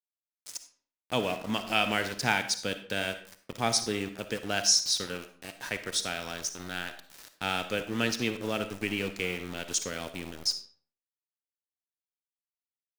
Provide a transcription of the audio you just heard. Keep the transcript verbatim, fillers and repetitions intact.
oh well, uh, Mars Attacks, but uh, possibly a bit less sort of hyper stylized than that. Uh, but reminds me of a lot of the video game uh, Destroy All Humans.